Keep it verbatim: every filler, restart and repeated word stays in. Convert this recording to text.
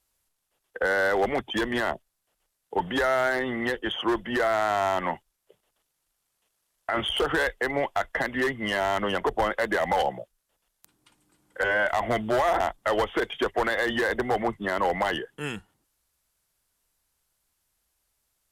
eh wo mo tie mi a obia nye isro bia no ansɔhwɛ emu akande ahia no yankopɔn e de ama wo mo eh ahoboa e wo se teacher pon e ye de mo mo hia no wo maye mm